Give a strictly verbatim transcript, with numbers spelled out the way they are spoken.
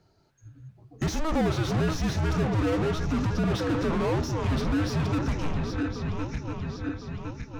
És una de les esglésies més demorades de totes les catedrals i esglésies de Pequín.